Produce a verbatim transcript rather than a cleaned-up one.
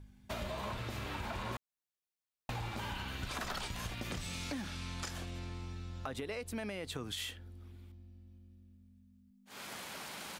Acele etmemeye çalış.